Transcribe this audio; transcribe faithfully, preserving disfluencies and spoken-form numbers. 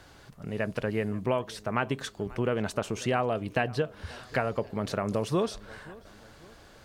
Anirem traient blocs temàtics, cultura, benestar social, habitatge, cada cop començarà un dels dos.